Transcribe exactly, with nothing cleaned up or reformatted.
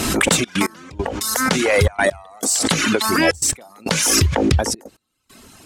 to you, the A I asked, looking askance, as it